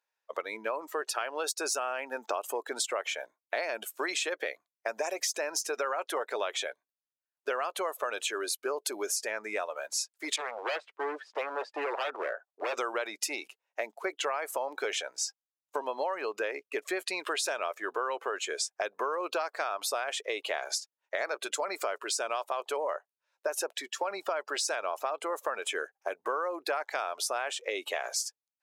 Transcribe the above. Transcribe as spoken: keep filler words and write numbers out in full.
company known for timeless design and thoughtful construction, and free shipping, and that extends to their outdoor collection. Their outdoor furniture is built to withstand the elements, featuring rust-proof stainless steel hardware, weather-ready teak, and quick-dry foam cushions. For Memorial Day, get fifteen percent off your Burrow purchase at burrow.com slash ACAST and up to twenty-five percent off outdoor. That's up to twenty-five percent off outdoor furniture at burrow.com slash ACAST.